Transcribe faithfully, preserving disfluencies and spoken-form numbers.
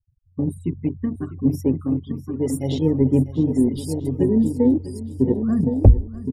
On suppute par conséquent qu'il pouvait s'agir de débris de Stevenson ou de Hunt.